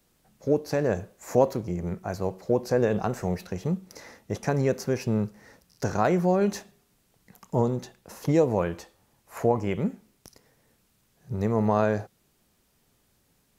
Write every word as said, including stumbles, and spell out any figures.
pro Zelle vorzugeben, also pro Zelle in Anführungsstrichen. Ich kann hier zwischen drei Volt und vier Volt vorgeben. Nehmen wir mal